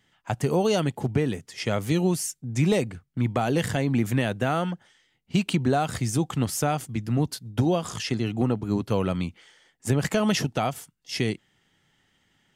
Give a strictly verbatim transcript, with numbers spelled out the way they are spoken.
התיאוריה המקובלת שהווירוס דילג מבעלי חיים לבני אדם, היא קיבלה חיזוק נוסף בדמות דוח של ארגון הבריאות העולמי. זה מחקר משותף ש...